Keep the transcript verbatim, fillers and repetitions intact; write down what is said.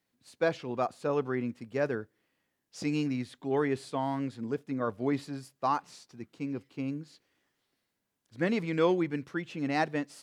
special about celebrating together, singing these glorious songs and lifting our voices, thoughts to the King of Kings. As many of you know, we've been preaching an Advent